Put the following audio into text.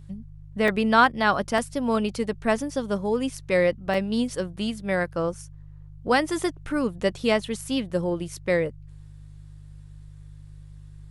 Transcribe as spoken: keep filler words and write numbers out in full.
There be not now a testimony to the presence of the Holy Spirit by means of these miracles. Whence is it proved that he has received the Holy Spirit?